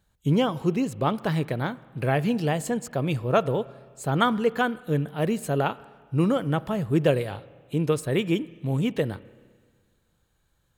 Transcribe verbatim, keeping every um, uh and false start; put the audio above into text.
ᱤᱧᱟᱹᱜ ᱦᱩᱫᱤᱥ ᱵᱟᱝ ᱛᱟᱦᱮᱸ ᱠᱟᱱᱟ ᱰᱨᱟᱭᱵᱷᱤᱝ ᱞᱟᱭᱥᱮᱱᱥ ᱠᱟᱹᱢᱤ ᱦᱚᱨᱟ ᱫᱚ ᱥᱟᱱᱟᱢ ᱞᱮᱠᱟᱱ ᱟᱹᱱ ᱟᱹᱨᱤ ᱥᱟᱞᱟᱜ ᱱᱩᱱᱟᱹᱜ ᱱᱟᱯᱟᱭ ᱦᱩᱭ ᱫᱟᱲᱮᱭᱟᱜᱼᱟ ᱾ ᱤᱧ ᱫᱚ ᱥᱟᱹᱨᱤᱜᱤᱧ ᱢᱩᱦᱤᱛ ᱮᱱᱟ ᱾